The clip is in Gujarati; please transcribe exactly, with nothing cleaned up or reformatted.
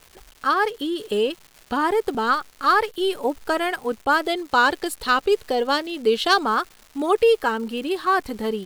આરઈએ ભારતમાં આરઈ ઉપકરણ ઉત્પાદન પાર્ક સ્થાપિત કરવાની દિશામાં મોટી કામગીરી હાથ ધરી.